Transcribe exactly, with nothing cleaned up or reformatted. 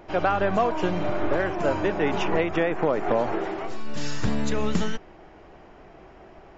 About emotion, there's the vintage A J Foyt ball.